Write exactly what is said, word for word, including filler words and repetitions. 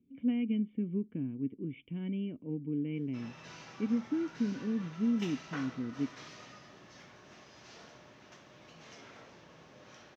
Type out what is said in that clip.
Clegg and Savuka with Ushtani Obulele. It refers to an old Zulu title which